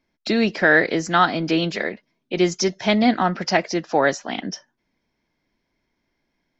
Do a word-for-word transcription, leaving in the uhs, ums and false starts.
Duiker is not endangered; it is dependent on protected forest land.